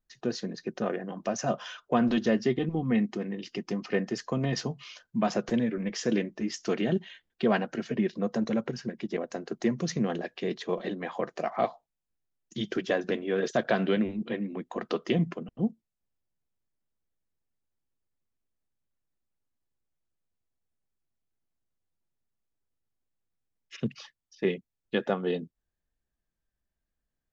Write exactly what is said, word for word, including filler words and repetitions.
situaciones que todavía no han pasado. Cuando ya llegue el momento en el que te enfrentes con eso, vas a tener un excelente historial que van a preferir no tanto a la persona que lleva tanto tiempo, sino a la que ha hecho el mejor trabajo. Y tú ya has venido destacando en, un, en muy corto tiempo, ¿no? Sí, yo también.